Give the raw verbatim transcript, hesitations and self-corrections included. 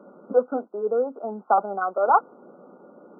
different theatres in southern Alberta.